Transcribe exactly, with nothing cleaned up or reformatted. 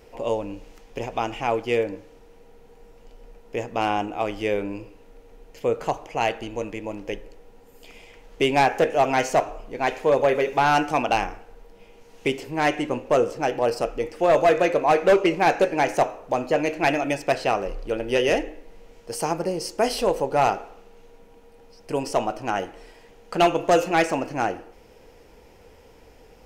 ôn bè bàn hào dương bè bàn ao dương vừa khóc lại bị môn bị môn tịch bị ngài tịch ở ngài sọc ngài vừa vay vay bàn thầm đà bị ngàiตีผมเปิดngàiบริสุทธิ์อย่างทั่วไว้ไว้กับอ้อยโดยปีงานตึกงานศพบางจังไงทั้งงานนึงมี special เลยยอมรับเยอะๆแต่สามประเด็น special for God ตรงสมมาทั้งงานขนมผมเปิดทั้งงานสมมาทั้งงาน